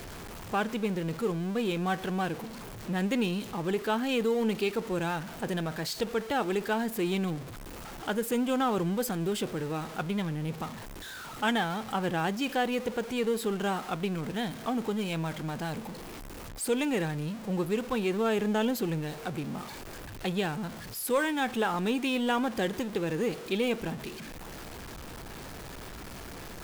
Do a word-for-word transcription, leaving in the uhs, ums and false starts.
பார்த்திபேந்திரனுக்கு ரொம்ப ஏமாற்றமாக இருக்கும். நந்தினி அவளுக்காக ஏதோ ஒன்று கேட்க போகிறா, அதை நம்ம கஷ்டப்பட்டு அவளுக்காக செய்யணும், அதை செஞ்சோன்னா அவள் ரொம்ப சந்தோஷப்படுவா அப்படின்னு அவன் நினைப்பான். ஆனால் அவள் ராஜ்ய காரியத்தை பற்றி ஏதோ சொல்கிறா அப்படின்னு உடனே அவனுக்கு கொஞ்சம் ஏமாற்றமாக தான் இருக்கும். சொல்லுங்கள் ராணி, உங்கள் விருப்பம் எதுவாக இருந்தாலும் சொல்லுங்கள் அப்படின்பா. ஐயா, சோழ நாட்டில் அமைதி இல்லாமல் தடுத்துக்கிட்டு வர்றது இளைய பிராட்டி.